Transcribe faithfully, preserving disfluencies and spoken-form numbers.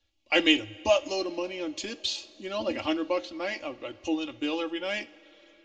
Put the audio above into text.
I made a buttload of money on tips, you know, like a hundred bucks a night. I I'd pull in a bill every night.